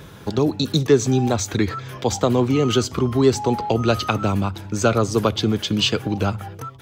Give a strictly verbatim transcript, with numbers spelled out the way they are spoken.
i idę z nim na strych. Postanowiłem, że spróbuję stąd oblać Adama. Zaraz zobaczymy, czy mi się uda.